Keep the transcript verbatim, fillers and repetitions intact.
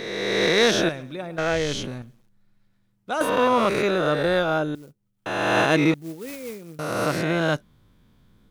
יש להם, בלי עין הרע יש להם. ואז הוא מתחיל לדבר על הדיבורים, אחרים